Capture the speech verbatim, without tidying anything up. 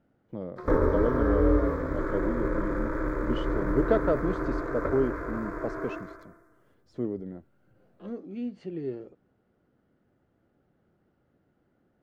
довольно отравили и вышли. Вы как относитесь к такой м, поспешности с выводами? Ну, видите ли,